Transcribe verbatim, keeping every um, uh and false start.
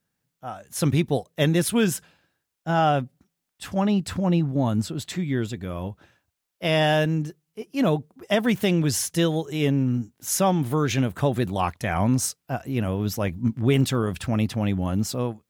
uh, some people, and this was uh, twenty twenty-one, so it was two years ago, and you know, everything was still in some version of COVID lockdowns. Uh, you know, it was like winter of twenty twenty-one. So